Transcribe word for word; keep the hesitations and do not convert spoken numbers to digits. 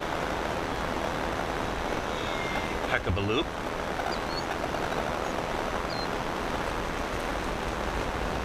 Heck of a loop.